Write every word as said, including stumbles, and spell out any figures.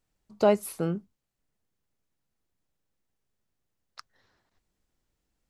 Muhtaçsın.